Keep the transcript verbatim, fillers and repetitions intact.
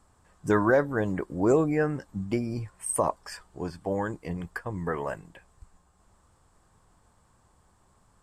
The Reverend William D. Fox was born in Cumberland.